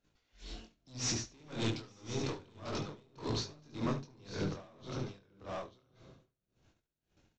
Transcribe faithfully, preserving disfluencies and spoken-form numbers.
Il sistema di aggiornamento automaticamente costante di mantenere il browser, il browser